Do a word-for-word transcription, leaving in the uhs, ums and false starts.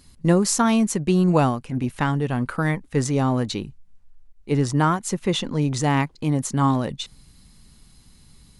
No science of being well can be founded on current physiology. It is not sufficiently exact in its knowledge.